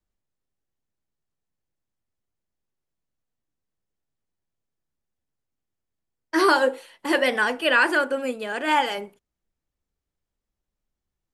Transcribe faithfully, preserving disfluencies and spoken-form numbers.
Ờ, ê, bà nói cái đó xong tôi mới nhớ ra là